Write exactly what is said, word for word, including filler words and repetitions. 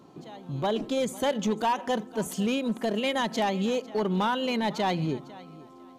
बल्कि सर झुकाकर तस्लीम कर लेना चाहिए और मान लेना चाहिए